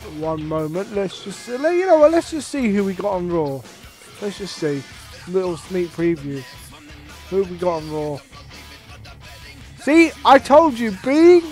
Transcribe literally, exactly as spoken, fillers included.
One moment. Let's just, you know what? Let's just see who we got on Raw. Let's just see. Little sneak preview. Who we got on Raw? See, I told you, being